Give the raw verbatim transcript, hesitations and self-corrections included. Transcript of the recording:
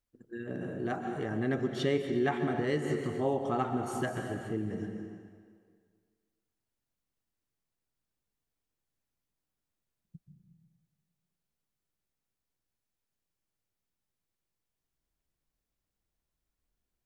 آه لا، يعني انا كنت شايف ان احمد عز تفوق على احمد السقا في الفيلم ده.